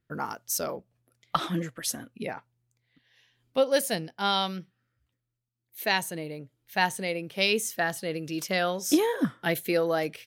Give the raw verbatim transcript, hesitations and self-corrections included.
or not. So a hundred percent. Yeah. But listen, um, fascinating, fascinating case, fascinating details. Yeah. I feel like